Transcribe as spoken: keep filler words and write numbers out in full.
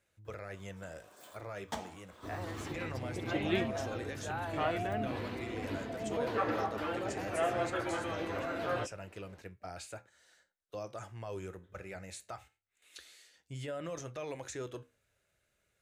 Brian Raipliin. Viranomaiset maksuoli eksynyt villieläintä suojella sadan kilometrin päässä tuolta Maujurbrianista. Ja Norson tallomaksi joutui